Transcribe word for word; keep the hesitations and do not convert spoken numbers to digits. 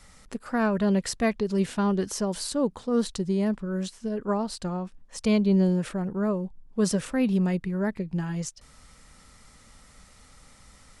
The crowd unexpectedly found itself so close to the emperors that Rostov, standing in the front row, was afraid he might be recognized.